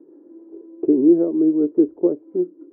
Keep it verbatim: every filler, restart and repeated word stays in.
Can you help me with this question?